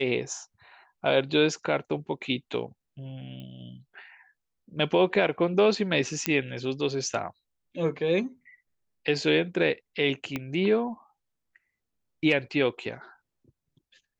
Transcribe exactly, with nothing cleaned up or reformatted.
es. A ver, yo descarto un poquito. Mm, me puedo quedar con dos y me dice si en esos dos está. Ok. Estoy entre el Quindío y Antioquia.